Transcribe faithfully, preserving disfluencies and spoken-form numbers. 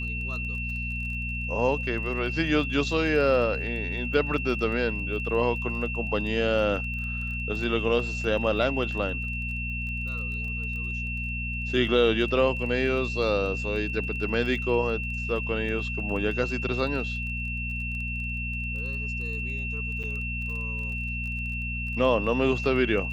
linguando. Ok, pero sí, yo, yo soy uh, intérprete también. Yo trabajo con una compañía, no sé si lo conoces, se llama Language Line. Claro, Language Line Solutions. Sí, claro, yo trabajo con ellos, uh, soy intérprete médico, he estado con ellos como ya casi tres años. ¿Eres este video interpreter o...? No, no me gusta video.